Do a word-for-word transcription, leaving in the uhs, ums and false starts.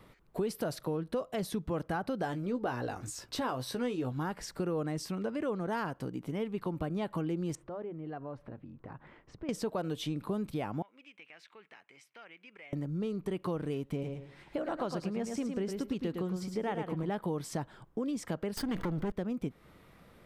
Questo ascolto è supportato da New Balance. Ciao, sono io, Max Corona, e sono davvero onorato di tenervi compagnia con le mie storie nella vostra vita. Spesso quando ci incontriamo mi dite che ascoltate storie di brand mentre correte. È una cosa che mi ha sempre stupito, e considerare come la corsa unisca persone completamente